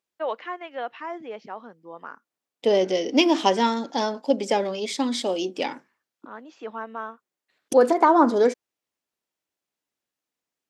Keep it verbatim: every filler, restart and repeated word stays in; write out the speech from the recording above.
对，我看那个拍子也小很多嘛。对对，那个好像嗯、呃、会比较容易上手一点儿。啊，你喜欢吗？我在打网球的时候